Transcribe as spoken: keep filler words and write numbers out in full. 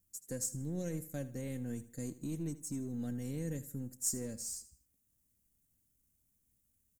estas nuraj fadenoj kaj ili tiumaniere funkcias.